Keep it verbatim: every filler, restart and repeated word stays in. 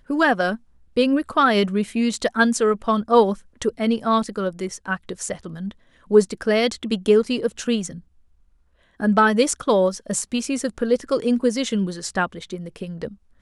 Whoever, being required, refused to answer upon oath to any article of this Act of Settlement was declared to be guilty of treason, and by this clause a species of political inquisition was established in the kingdom,